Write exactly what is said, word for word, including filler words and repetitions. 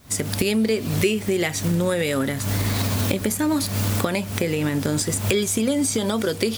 septiembre desde las nueve horas. Empezamos con este lema entonces: el silencio no protege,